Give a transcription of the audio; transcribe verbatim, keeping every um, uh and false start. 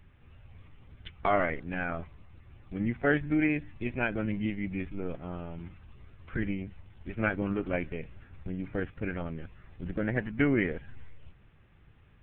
Alright, now, when you first do this, it's not going to give you this little um pretty, it's not going to look like that when you first put it on there. What you're going to have to do is,